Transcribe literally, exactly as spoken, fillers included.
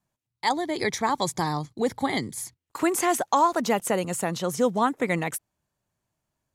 Elevate your travel style with Quince. Quince has all the jet-setting essentials you'll want for your next